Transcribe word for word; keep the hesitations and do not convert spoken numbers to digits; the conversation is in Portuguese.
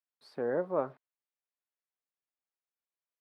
Observa.